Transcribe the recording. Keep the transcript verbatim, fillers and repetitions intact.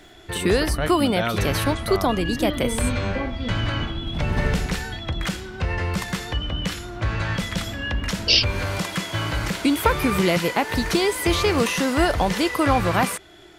pour une application tout en délicatesse. Une fois que vous l'avez appliqué, séchez vos cheveux en décollant vos racines.